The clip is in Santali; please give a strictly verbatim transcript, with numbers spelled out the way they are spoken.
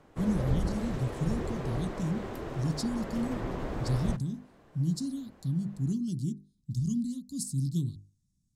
ᱩᱱᱤ ᱨᱟᱡᱽᱟᱹᱨᱤ ᱜᱟᱹᱠᱷᱩᱲᱤᱭᱟᱹ ᱠᱚ ᱫᱟᱨᱟᱭᱛᱮ ᱞᱤᱪᱟᱹᱲ ᱟᱠᱟᱱᱟ, ᱡᱟᱦᱟᱸᱭ ᱫᱚ ᱱᱤᱡᱮᱨᱟᱜ ᱠᱟᱹᱢᱤ ᱯᱩᱨᱟᱹᱣ ᱞᱟᱹᱜᱤᱫ ᱫᱷᱚᱨᱚᱢ ᱨᱮᱭᱟᱜ ᱠᱚ ᱥᱤᱞᱜᱟᱹᱣᱟ।